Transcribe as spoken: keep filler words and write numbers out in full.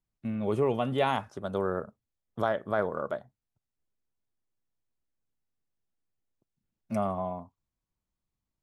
嗯，我就是玩家呀，基本都是外外国人呗。啊、